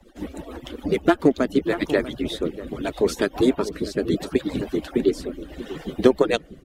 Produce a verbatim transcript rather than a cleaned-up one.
n'est pas compatible avec la vie du sol. On l'a constaté parce que ça détruit, détruit les sols. Donc on est